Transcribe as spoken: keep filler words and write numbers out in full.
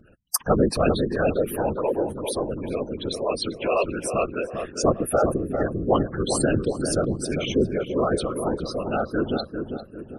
How many times have you had that phone call from someone who just lost his job, and it's not the, it's not the fact that one percent of the settlements that should get rise or focus on that. They're just, they're just, they're just